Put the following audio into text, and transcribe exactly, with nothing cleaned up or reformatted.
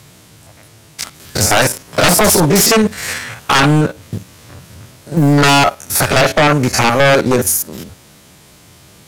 Das heißt, das, was so ein bisschen an einer vergleichbaren Gitarre jetzt